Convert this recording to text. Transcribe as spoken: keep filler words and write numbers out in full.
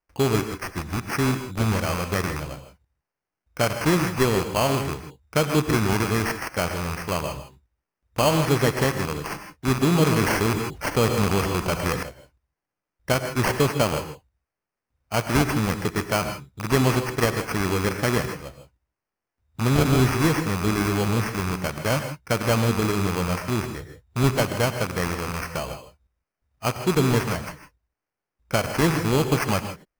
Новой экспедиции генерала Горюнова. Корсунь сделал паузу, как бы примериваясь к сказанным словам. Пауза затягивалась, и Думар решил, что от него ждут ответа. Как и что с того? Ответь мне, капитан, где может спрятаться его верховенство? Мне неизвестны были его мысли не тогда, когда мы были у него на службе, не тогда, когда его не стало. Откуда мне знать? Кортес зло посмотрел.